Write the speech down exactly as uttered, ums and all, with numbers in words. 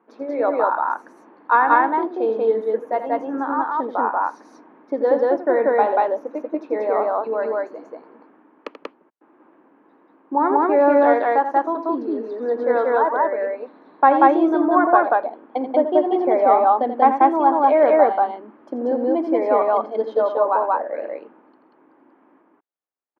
Material box. R M F changes the settings in the option box to those preferred by the specific material you are using. More materials are accessible to use from the Materials Library by using the More button and clicking the material, then pressing the left arrow button to move the material into the Showable Library.